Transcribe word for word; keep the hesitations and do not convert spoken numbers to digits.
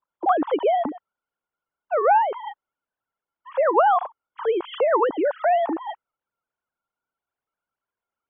Once again, arise. Farewell. Please share with your friends.